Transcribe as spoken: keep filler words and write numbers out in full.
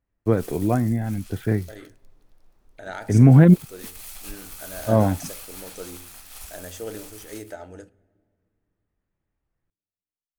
وقت أونلاين يعني أنت فاهم. أيوه. أنا عكسك في المهم النقطة دي. إمم. أنا أنا آه. عكسك في النقطة دي. أنا شغلي ما فيهوش أي تعاملات